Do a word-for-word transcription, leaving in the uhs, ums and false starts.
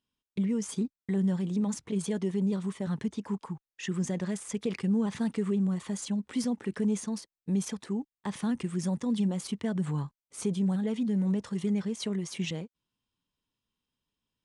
Lui aussi, l'honneur et l'immense plaisir de venir vous faire un petit coucou. Je vous adresse ces quelques mots afin que vous et moi fassions plus ample connaissance, mais surtout, afin que vous entendiez ma superbe voix. C'est du moins l'avis de mon maître vénéré sur le sujet.